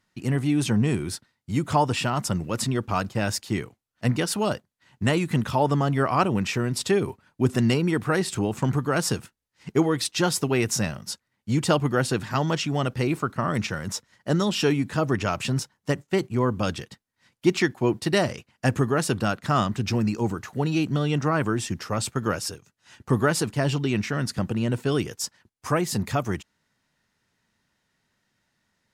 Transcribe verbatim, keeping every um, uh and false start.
Interviews or news, you call the shots on what's in your podcast queue. And guess what? Now you can call them on your auto insurance too, with the Name Your Price tool from Progressive. It works just the way it sounds. You tell Progressive how much you want to pay for car insurance, and they'll show you coverage options that fit your budget. Get your quote today at Progressive dot com to join the over twenty-eight million drivers who trust Progressive. Progressive Casualty Insurance Company and Affiliates. Price and coverage.